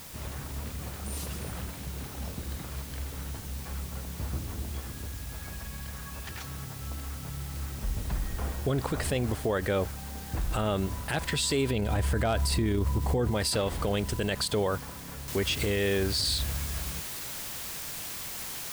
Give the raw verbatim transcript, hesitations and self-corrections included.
One quick thing before I go. Um, after saving, I forgot to record myself going to the next door, which is